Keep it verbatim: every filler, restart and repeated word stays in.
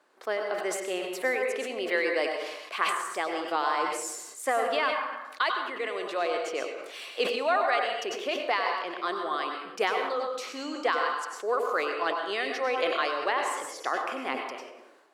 play of this game. It's very, it's giving me very like pastel-y vibes. So yeah, I think you're going to enjoy it too. If you are ready to kick back and unwind, download Two Dots for free on Android and iOS and start connecting.